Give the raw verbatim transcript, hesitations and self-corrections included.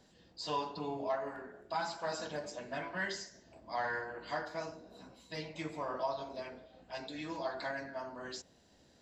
So to our past presidents and members, our heartfelt thank you for all of them, and to you, our current members,